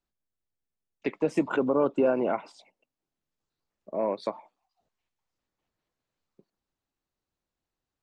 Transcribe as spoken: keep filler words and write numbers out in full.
تكتسب خبرات يعني احسن. اه صح.